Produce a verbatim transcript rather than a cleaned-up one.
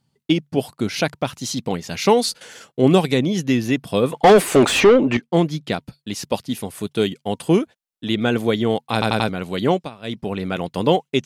Et pour que chaque participant ait sa chance, on organise des épreuves en fonction du handicap. Les sportifs en fauteuil entre eux, les malvoyants à malvoyants, pareil pour les malentendants, et